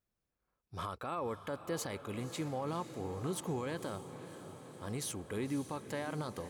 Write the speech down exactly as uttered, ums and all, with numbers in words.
म्हाका आवडटात त्या सायकलींचीं मोलां पळोवनूच घुंवळ येता आनी सूटय दिवपाक तयार ना तो.